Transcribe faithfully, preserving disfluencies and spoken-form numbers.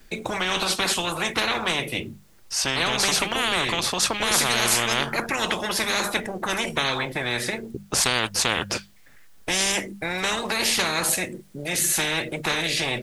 e comer outras pessoas, literalmente. Sim, como se fosse Realmente uma, como se comer. fosse uma Como se virasse. raiva, né? É pronto, como se virasse tipo um canibal, entendeu? Certo, certo. E não deixasse de ser inteligente.